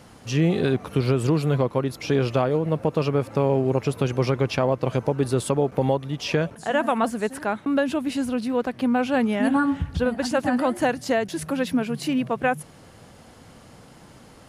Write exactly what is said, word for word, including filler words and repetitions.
Ludzi, którzy z różnych okolic przyjeżdżają, no po to, żeby w tą uroczystość Bożego Ciała trochę pobyć ze sobą, pomodlić się. Rawa Mazowiecka. Mężowi się zrodziło takie marzenie, żeby być na tym koncercie. Wszystko żeśmy rzucili po pracy.